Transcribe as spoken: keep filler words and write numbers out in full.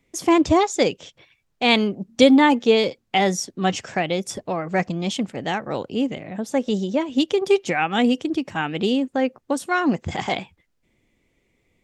It's fantastic. And did not get as much credit or recognition for that role either. I was like, yeah, he can do drama. He can do comedy. Like, what's wrong with that?